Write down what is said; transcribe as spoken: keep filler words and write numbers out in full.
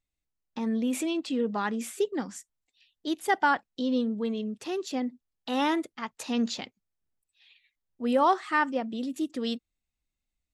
and listening to your body's signals. It's about eating with intention and attention. We all have the ability to eat